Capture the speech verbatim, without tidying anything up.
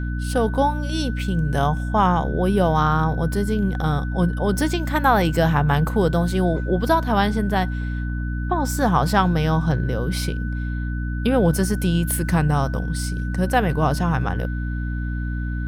手工艺品的话，我有啊，我最近呃，我我最近看到了一个还蛮酷的东西，我我不知道台湾现在貌似好像没有很流行，因为我这是第一次看到的东西，可是在美国好像还蛮流行。